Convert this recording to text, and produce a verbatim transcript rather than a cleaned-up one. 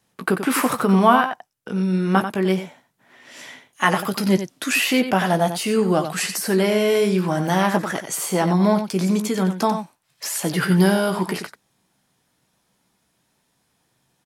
que plus fort que moi m'appelait. Alors quand on est touché par la nature ou un coucher de soleil ou un arbre, c'est un moment qui est limité dans le temps. Ça dure une heure ou quelque